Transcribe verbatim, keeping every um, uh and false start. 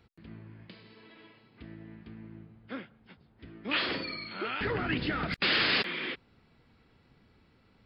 Karate chop!